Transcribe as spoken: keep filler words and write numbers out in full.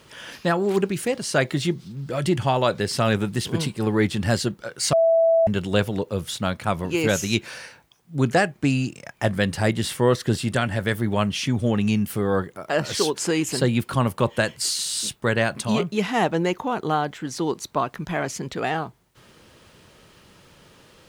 Now, would it be fair to say, because you, I did highlight there, Sally, that this particular mm. region has a, a standard level of snow cover yes. throughout the year. Would that be advantageous for us because you don't have everyone shoehorning in for a, a, a short season? So you've kind of got that spread out time? You, you have, and they're quite large resorts by comparison to our